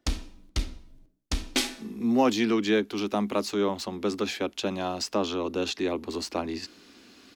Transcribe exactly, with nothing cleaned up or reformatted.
Młodzi ludzie, którzy tam pracują, są bez doświadczenia, starzy odeszli albo zostali